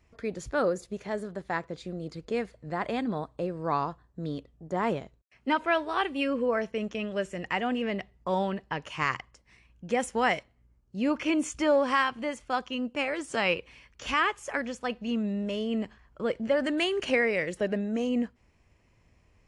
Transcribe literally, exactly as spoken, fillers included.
predisposed because of the fact that you need to give that animal a raw meat diet. Now, for a lot of you who are thinking, listen, I don't even own a cat. Guess what? You can still have this fucking parasite. Cats are just like the main, like they're the main carriers. They're the main